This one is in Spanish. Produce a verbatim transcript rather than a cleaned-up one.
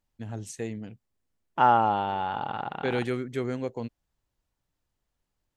Es Alzheimer. Pero Ah, yo, yo vengo a contar.